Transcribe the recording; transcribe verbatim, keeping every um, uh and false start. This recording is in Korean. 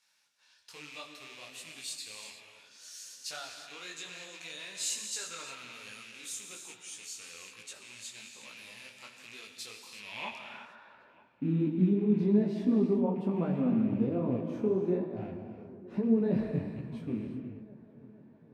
돌박돌박 힘드시죠? 자, 노래 제목에 신자 들어가는 노래는 밀수백 곡 주셨어요. 그 짧은 시간 동안에 바꾸기 어쩔 코너. 이 이무진의 신호도 엄청 많이 왔는데요. 추억의 아, 행운의 추억.